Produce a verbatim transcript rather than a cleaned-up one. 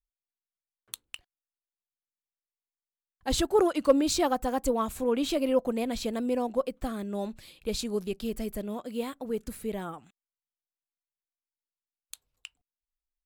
Acukuru ikumi cia gatagati wa bururi ciagĩrĩirwo kũneana ciana mirongo itano iria cigũthiĩ kĩhĩtahĩtano gĩa gwĩtubĩra.